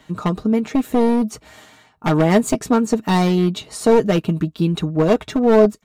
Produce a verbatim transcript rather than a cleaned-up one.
and complementary foods around six months of age so that they can begin to work towards